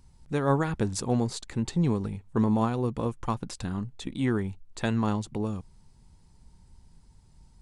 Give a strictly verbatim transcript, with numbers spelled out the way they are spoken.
There are rapids almost continually from a mile above Prophetstown to Erie, ten miles below.